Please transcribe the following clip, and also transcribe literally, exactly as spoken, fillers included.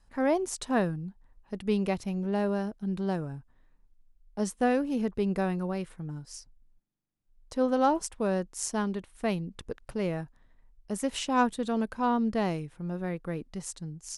Corinne's tone had been getting lower and lower, as though he had been going away from us, till the last words sounded faint but clear, as if shouted on a calm day from a very great distance.